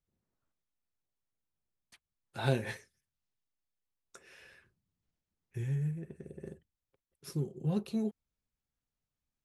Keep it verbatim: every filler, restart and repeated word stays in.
はい。ええ、その、ワーキング